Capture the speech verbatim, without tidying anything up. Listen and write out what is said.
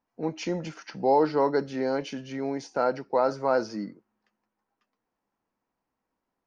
Um time de futebol joga diante de um estádio quase vazio.